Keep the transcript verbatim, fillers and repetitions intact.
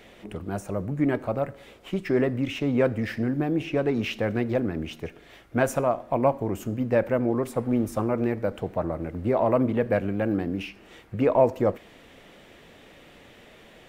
Mesela bugüne kadar hiç öyle bir şey ya düşünülmemiş ya da işlerine gelmemiştir. Mesela Allah korusun bir deprem olursa bu insanlar nerede toparlanır? Bir alan bile belirlenmemiş, bir altyapı.